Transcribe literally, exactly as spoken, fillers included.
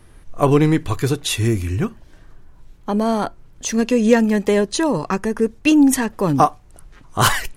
아버님이 밖에서 제 얘기를요? 아마 중학교 이 학년 때였죠? 아까 그 삥 사건. 아, 아